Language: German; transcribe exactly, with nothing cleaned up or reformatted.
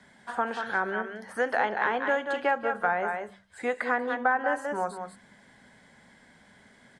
von Schramm sind ein eindeutiger Beweis für Kannibalismus.